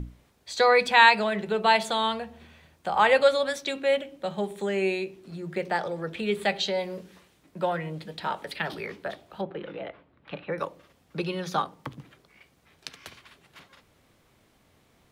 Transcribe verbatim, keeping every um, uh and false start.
Story tag going to the goodbye song. The audio goes a little bit stupid, but hopefully you get that little repeated section going into the top. It's kind of weird, but hopefully you'll get it. Okay, here we go. Beginning of the song.